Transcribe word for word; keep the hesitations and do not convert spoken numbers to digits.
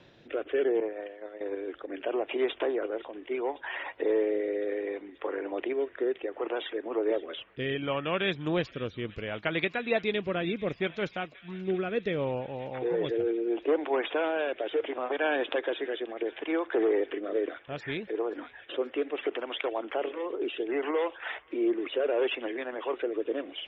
Un placer eh, comentar la fiesta y hablar contigo eh, por el motivo que te acuerdas de Muro de Aguas. El honor es nuestro siempre. Alcalde, ¿qué tal día tienen por allí? Por cierto, ¿está nubladete o, o cómo está? El tiempo está, pasé primavera, está casi casi más de frío que de primavera. ¿Ah, sí? Pero bueno, son tiempos que tenemos que aguantarlo y seguirlo y luchar a ver si nos viene mejor que lo que tenemos.